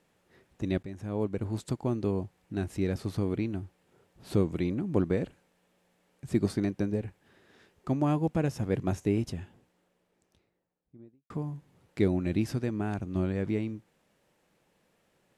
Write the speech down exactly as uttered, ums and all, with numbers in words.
Tenía pensado volver justo cuando naciera su sobrino. ¿Sobrino? ¿Volver? Sigo sin entender. ¿Cómo hago para saber más de ella? Y me dijo que un erizo de mar no le había